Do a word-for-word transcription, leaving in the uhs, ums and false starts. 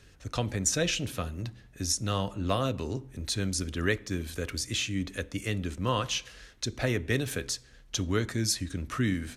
The compensation fund is now liable, in terms of a directive that was issued at the end of March, to pay a benefit to workers who can prove